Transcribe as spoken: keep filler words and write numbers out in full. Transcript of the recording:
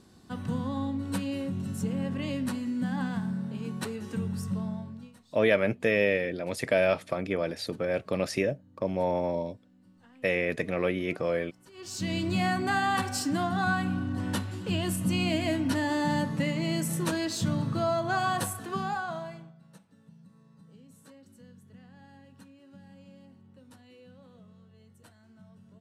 Obviamente la música de Daft Punk igual es súper conocida como eh, tecnológico. El...